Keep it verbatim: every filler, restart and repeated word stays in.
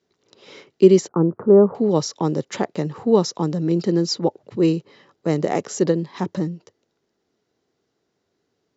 it is unclear who was on the track and who was on the maintenance walkway when the accident happened